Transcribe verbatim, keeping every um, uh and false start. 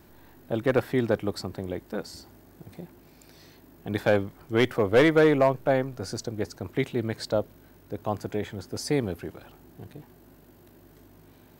I will get a field that looks something like this. Okay. And if I wait for very very long time, the system gets completely mixed up, the concentration is the same everywhere. Okay.